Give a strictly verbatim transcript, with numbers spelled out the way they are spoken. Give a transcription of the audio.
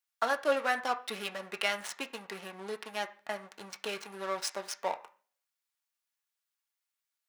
Anatoly went up to him and began speaking to him, looking at and indicating the Rostov's bob.